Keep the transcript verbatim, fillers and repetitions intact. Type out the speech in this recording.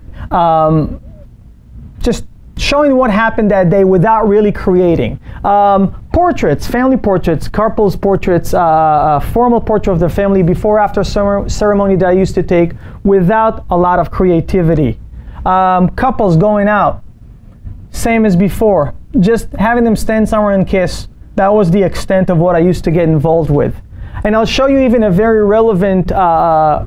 Um, just showing what happened that day without really creating. Um, portraits, family portraits, couples portraits, uh, a formal portrait of the family before after ceremony that I used to take without a lot of creativity. Um, couples going out, same as before, just having them stand somewhere and kiss. That was the extent of what I used to get involved with. And I'll show you even a very relevant uh,